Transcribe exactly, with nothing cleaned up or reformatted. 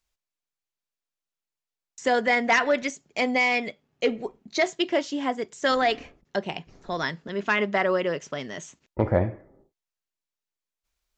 So then that would just, and then it just because she has it, so like, okay, hold on. Let me find a better way to explain this. Okay.